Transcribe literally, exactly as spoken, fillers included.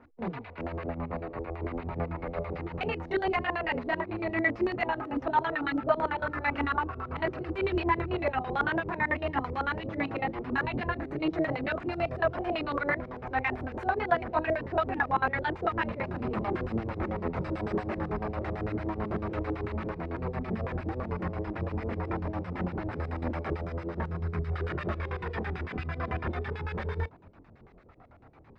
Hey, it's Julia, Jackie Uniter two thousand twelve. I'm on Gull Island right now. And as you can see me behind me, a lot of partying, a lot of drinking. My job is to make sure that nobody wakes up with a hangover. So I got some soda light water with coconut water. Let's go hydrate some people.